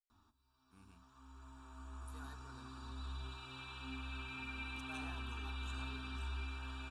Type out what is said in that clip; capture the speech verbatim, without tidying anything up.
Mhm. وفيها عبرة لل